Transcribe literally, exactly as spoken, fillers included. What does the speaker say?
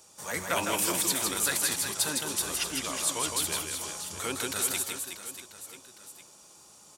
Wenn nur fünfzig oder sechzig Prozent unserer Spüler aus Holz wären, könnte das nicht.